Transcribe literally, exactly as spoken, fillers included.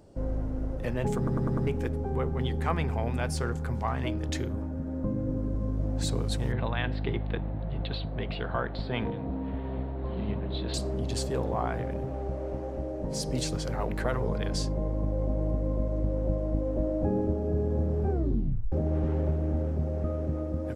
And then for me, that when you're coming home, that's sort of combining the two. So it's you're in a landscape that it just makes your heart sing, and you know, just you just feel alive and speechless at how incredible it is.